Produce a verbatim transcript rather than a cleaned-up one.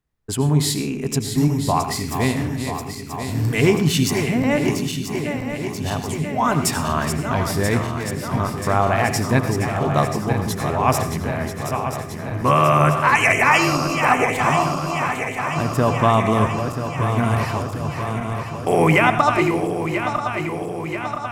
Because when we see it's a big boxy van, maybe she's ahead. That was one time, I say. I'm not proud I accidentally pulled out the woman's colostomy bag. But I tell Pablo, I gotta help him. Oh yeah, papi, oh yeah, papi, oh yeah.